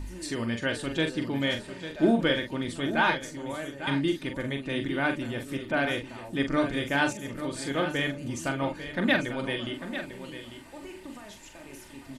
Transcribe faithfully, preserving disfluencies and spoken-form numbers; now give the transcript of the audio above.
cioè soggetti come Uber con i suoi taxi o Airbnb che permette ai privati di affittare le proprie case che fossero alberghi, stanno cambiando i modelli.